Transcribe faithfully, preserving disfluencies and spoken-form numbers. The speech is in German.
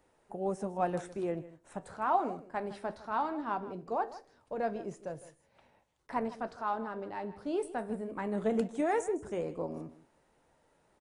große Rolle spielen. Vertrauen, kann ich Vertrauen haben in Gott oder wie ist das? Kann ich Vertrauen haben in einen Priester? Wie sind meine religiösen Prägungen?